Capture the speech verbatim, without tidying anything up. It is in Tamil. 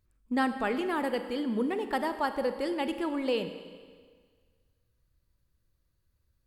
நான் பள்ளி நாடகத்தில் முன்னணி கதாபாத்திரத்தில் நடிக்க உள்ளேன்.